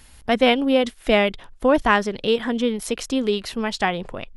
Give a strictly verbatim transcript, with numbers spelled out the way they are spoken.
By then, we had fared four thousand eight hundred sixty leagues from our starting point.